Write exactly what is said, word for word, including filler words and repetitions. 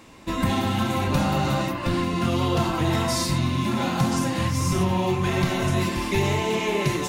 No me sigas, no me dejes.